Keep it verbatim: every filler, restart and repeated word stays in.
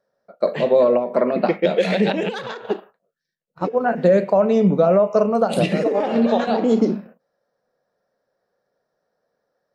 Apa lokerno tak dapat. Aku nak dekoni buka lokerno tak dapat.